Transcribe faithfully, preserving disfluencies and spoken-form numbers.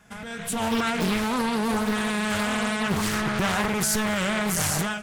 تو مدیون در سزد